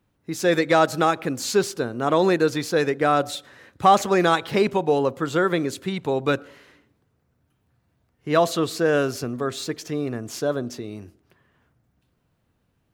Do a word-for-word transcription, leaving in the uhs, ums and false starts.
He say that God's not consistent. Not only does he say that God's possibly not capable of preserving his people, but he also says in verse sixteen and seventeen,